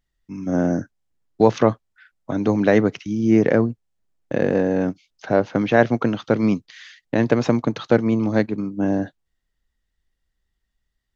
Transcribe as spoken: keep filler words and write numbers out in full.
هم وفرة وعندهم لعيبة كتير قوي. آه، ف- فمش عارف ممكن نختار مين. يعني انت مثلا ممكن تختار مين مهاجم؟ آه،